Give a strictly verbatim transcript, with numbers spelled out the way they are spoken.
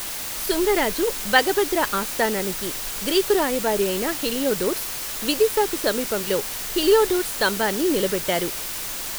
శుంగరాజు Bhagabhadra ఆస్థానానికి Greek రాయబారి అయిన Heliodorus, విదిశాకు సమీపంలో హీలియోడోర్స్ స్తంభాన్ని నిలబెట్టారు.